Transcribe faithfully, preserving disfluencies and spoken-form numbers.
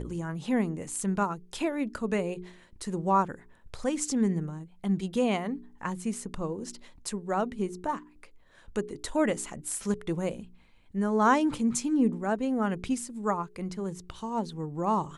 On hearing this, Simba carried Kobe to the water, placed him in the mud, and began, as he supposed, to rub his back. But the tortoise had slipped away, and the lion continued rubbing on a piece of rock until his paws were raw.